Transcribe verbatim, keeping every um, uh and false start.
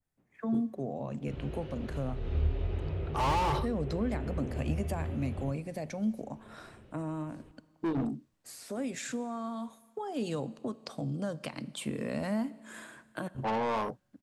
中国也读过本科，所以啊，我读了两个本科，一个在美国，一个在中国。嗯、嗯，所以说会有不同的感觉。嗯，哦，